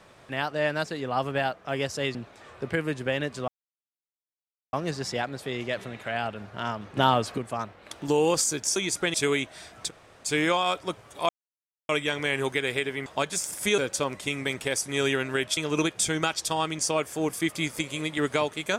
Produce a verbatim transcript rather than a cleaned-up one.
out there, and that's what you love about, I guess, season. The privilege of being at Geelong is just the atmosphere you get from the crowd, and um, no, it was good fun. Lawes, it's so you spend Tui to, to uh, look. I, a young man who'll get ahead of him. I just feel that Tom King, Ben Castanilia and Reg a little bit too much time inside forward fifty, thinking that you're a goal kicker.